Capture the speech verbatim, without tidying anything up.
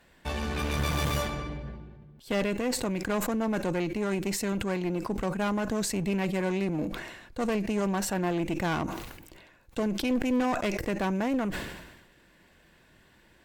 Χαίρετε, στο μικρόφωνο με το δελτίο ειδήσεων του ελληνικού προγράμματος η Ντίνα Γερολίμου. Το δελτίο μας αναλυτικά. Τον κίνδυνο εκτεταμένων